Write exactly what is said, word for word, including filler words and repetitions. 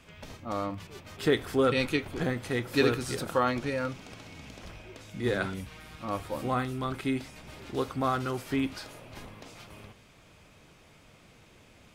Um, kick flip. Pancake flip. Pancake flip. Get it because yeah. it's a frying pan? Yeah. Mm. Oh, fun. Flying monkey. Look ma, no feet.